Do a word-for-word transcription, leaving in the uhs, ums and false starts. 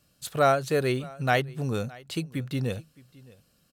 फ्रा जेरै नाइट बुङो थिक बिब्दिनो।